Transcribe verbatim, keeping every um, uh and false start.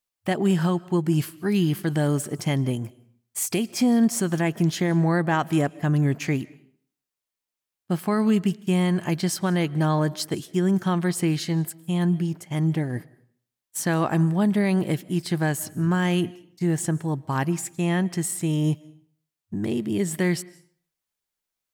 that we hope will be free for those attending. Stay tuned so that I can share more about the upcoming retreat. Before we begin, I just want to acknowledge that healing conversations can be tender. So I'm wondering if each of us might do a simple body scan to see maybe is there